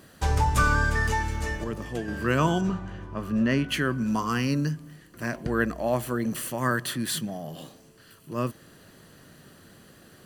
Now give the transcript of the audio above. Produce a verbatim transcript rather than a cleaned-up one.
Were the whole realm of nature mine, that were an offering far too small. Love